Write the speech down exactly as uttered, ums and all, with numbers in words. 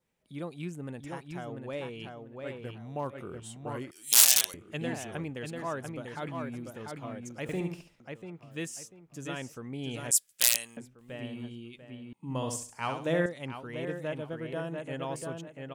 you don't use them in a tactile way, like they're markers, right? And there's, yeah. I mean, there's, there's cards, I mean, but how do you use those cards? I think, I think this design for me has been the, the most out there and creative that I've ever done, and it also, and